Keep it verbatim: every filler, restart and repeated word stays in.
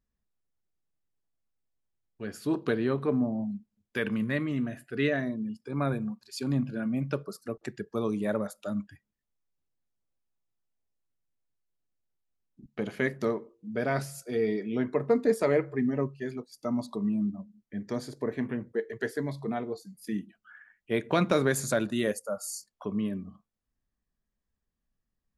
Pues súper, yo como terminé mi maestría en el tema de nutrición y entrenamiento, pues creo que te puedo guiar bastante. Perfecto. Verás, eh, lo importante es saber primero qué es lo que estamos comiendo. Entonces, por ejemplo, empe- empecemos con algo sencillo. Eh, ¿cuántas veces al día estás comiendo?